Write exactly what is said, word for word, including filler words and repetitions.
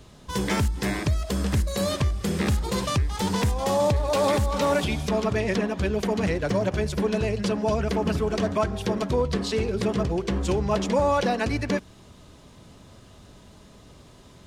For my bed and a pillow for my head. I got a pencil full of lead and some water for my throat. I got buttons for my coat and sails on my boat. So much more than I needed before.